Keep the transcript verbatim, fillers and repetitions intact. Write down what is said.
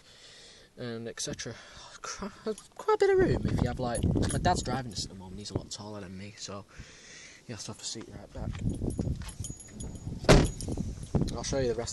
and et cetera. Quite a bit of room if you have, like, my dad's driving this at the moment, he's a lot taller than me, so he has to have a seat right back. I'll show you the rest